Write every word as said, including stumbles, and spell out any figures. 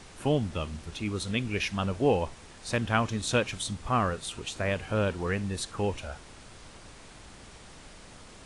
informed them that he was an English man-of-war sent out in search of some pirates which they had heard were in this quarter.